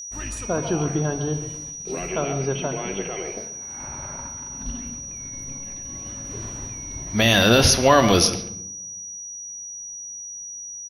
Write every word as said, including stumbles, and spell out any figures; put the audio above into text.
Uh, Juba behind you. Roger oh, he's attacking. Lines are coming. Man, this swarm was